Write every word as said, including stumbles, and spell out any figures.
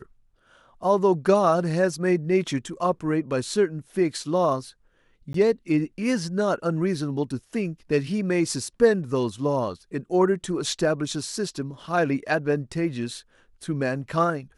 Although God has made nature to operate by certain fixed laws, yet it is not unreasonable to think that He may suspend those laws in order to establish a system highly advantageous to mankind.